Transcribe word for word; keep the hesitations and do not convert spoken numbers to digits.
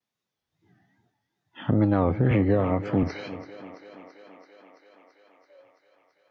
Ḥemmleɣ tuccga ɣef udfel.